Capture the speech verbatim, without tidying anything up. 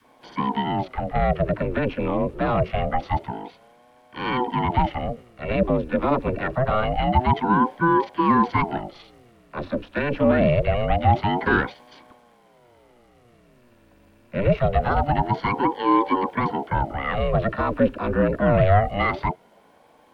C Ds compared to the conventional ballot chamber systems, and in addition, enables development effort on individual full-scale segments, a substantial aid in reducing costs. Initial development of the segment used in the present program was accomplished under an earlier NASA